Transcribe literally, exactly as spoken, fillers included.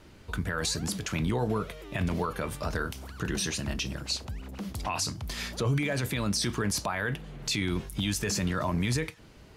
comparisons between your work and the work of other producers and engineers. Awesome. So I hope you guys are feeling super inspired to use this in your own music.